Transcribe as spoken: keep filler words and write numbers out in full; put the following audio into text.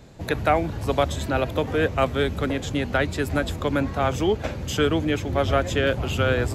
Town zobaczyć na laptopy, a wy koniecznie dajcie znać w komentarzu, czy również uważacie, że jest